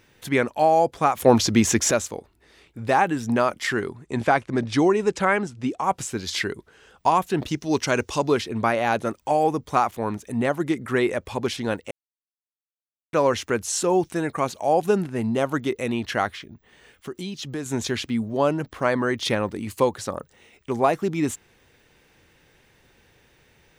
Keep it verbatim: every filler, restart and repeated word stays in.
to be on all platforms to be successful. That is not true. In fact, the majority of the times, the opposite is true. Often people will try to publish and buy ads on all the platforms and never get great at publishing on any dollar spread so thin across all of them that they never get any traction. For each business, there should be one primary channel that you focus on. It'll likely be this